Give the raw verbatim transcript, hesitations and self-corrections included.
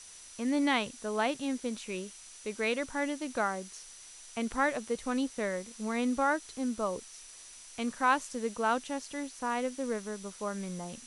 In the night, the light infantry, the greater part of the guards, and part of the twenty-third were embarked in boats, and crossed to the Gloucester side of the river before midnight.